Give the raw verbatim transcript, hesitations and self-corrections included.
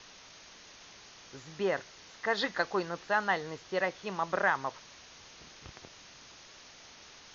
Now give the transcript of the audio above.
Сбер, скажи, какой национальности Рахим Абрамов?